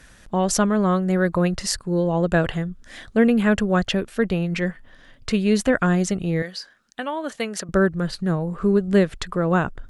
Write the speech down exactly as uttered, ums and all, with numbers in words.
All summer long they were going to school all about him, learning how to watch out for danger, to use their eyes and ears, and all the things a bird must know who would live to grow up.